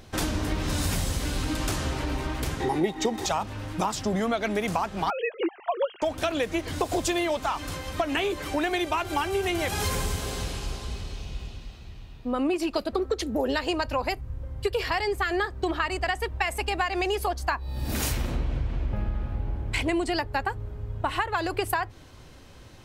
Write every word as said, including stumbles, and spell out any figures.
Mummy चुपचाप बाहर studio में अगर मेरी बात मान तो कर लेती तो कुछ नहीं होता, पर नहीं, उन्हें मेरी बात माननी नहीं है। मम्मी जी को तो तुम कुछ बोलना ही मत रोहित, क्योंकि हर इंसान ना तुम्हारी तरह से पैसे के बारे में नहीं सोचता। पहले मुझे लगता था बाहर वालों के साथ